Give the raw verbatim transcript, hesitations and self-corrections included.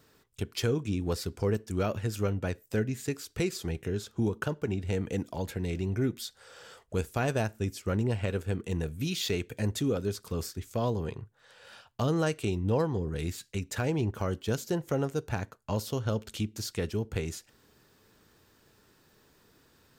Kipchoge was supported throughout his run by thirty-six pacemakers who accompanied him in alternating groups, with five athletes running ahead of him in a V shape and two others closely following. Unlike a normal race, a timing car just in front of the pack also helped keep the schedule pace